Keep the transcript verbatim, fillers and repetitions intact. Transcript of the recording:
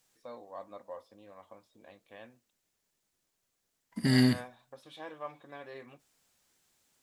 وقعدنا أربع سنين ولا خمس سنين أيًا كان. امم. آآ بس مش عارف بقى ممكن نعمل إيه، مم